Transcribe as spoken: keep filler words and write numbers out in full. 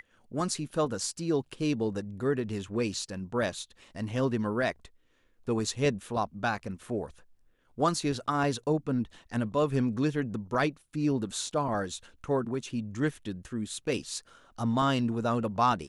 Once he felt a steel cable that girded his waist and breast and held him erect, though his head flopped back and forth. Once his eyes opened, and above him glittered the bright field of stars toward which he drifted through space, a mind without a body.